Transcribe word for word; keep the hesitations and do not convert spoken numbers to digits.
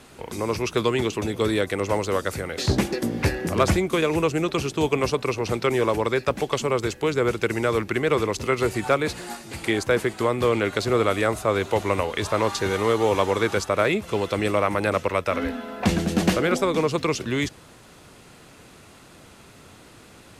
No nos busque el domingo, es el único día que nos vamos de vacaciones. A las cinco y algunos minutos estuvo con nosotros José Antonio Labordeta, pocas horas después de haber terminado el primero de los tres recitales que está efectuando en el Casino de la Alianza de Pobla Nou. Esta noche de nuevo Labordeta estará ahí, como también lo hará mañana por la tarde. También ha estado con nosotros Luis